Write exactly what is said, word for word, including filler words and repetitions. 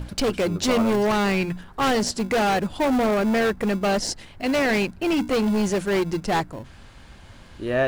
to take a genuine, honest-to-God, homo Americanibus, and there ain't anything he's afraid to tackle. Yeah.